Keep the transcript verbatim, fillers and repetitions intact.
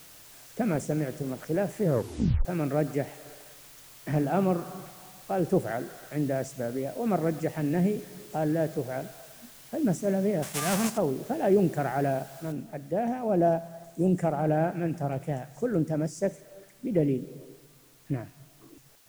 كما سمعتم الخلاف فيه، فمن رجح الأمر قال تفعل عند أسبابها، ومن رجح النهي قال لا تفعل. المسألة فيها خلاف قوي، فلا ينكر على من أداها ولا ينكر على من تركها، كل تمسك بدليل. نعم.